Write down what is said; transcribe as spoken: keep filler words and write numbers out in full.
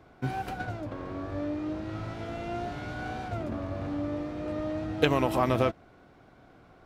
Immer noch anderthalb.